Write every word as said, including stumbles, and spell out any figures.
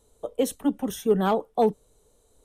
és proporcional al